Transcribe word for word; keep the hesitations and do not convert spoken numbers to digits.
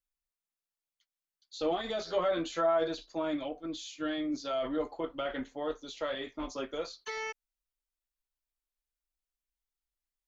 So why don't you guys go ahead and try just playing open strings uh, real quick back and forth. Just try eighth notes like this.